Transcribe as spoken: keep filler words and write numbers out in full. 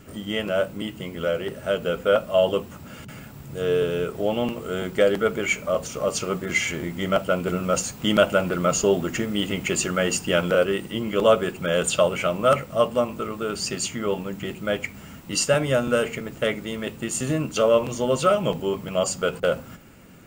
yine mitingleri hedefe alıp e, onun e, qəribə bir açığı bir qiymətləndirilməsi, qiymətləndirməsi oldu ki, miting keçirmək istəyənləri inqilab etməyə çalışanlar adlandırıldı, seçki yolunu getmək istəməyənlər kimi təqdim etdi. Sizin cavabınız olacaqmı bu münasibətə?